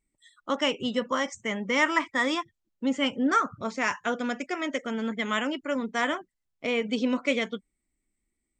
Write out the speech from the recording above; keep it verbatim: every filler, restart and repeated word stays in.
Ok, y yo puedo extender la estadía. Me dicen, no, o sea, automáticamente cuando nos llamaron y preguntaron, eh, dijimos que ya tú